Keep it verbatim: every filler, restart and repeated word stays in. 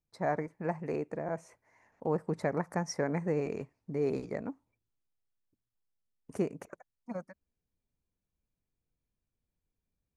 escuchar las letras o escuchar las canciones de, de ella, ¿no? ¿Qué, qué otra- qué otra?